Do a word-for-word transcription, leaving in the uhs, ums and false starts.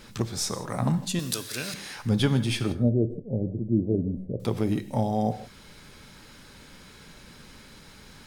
profesora. Dzień dobry. Będziemy dziś rozmawiać o drugiej wojnie światowej, o